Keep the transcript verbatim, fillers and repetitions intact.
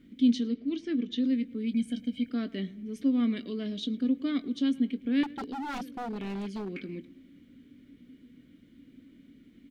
Закінчили курси, вручили відповідні сертифікати. За словами Олега Шинкарука, учасники проєкту обов'язково реалізовуватимуть